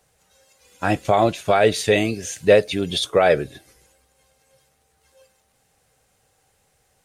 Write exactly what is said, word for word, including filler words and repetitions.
I found five things that you described.